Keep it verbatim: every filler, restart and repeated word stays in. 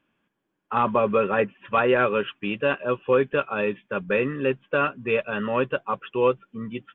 Aber bereits zwei Jahre später erfolgte als Tabellenletzter der erneute Absturz in die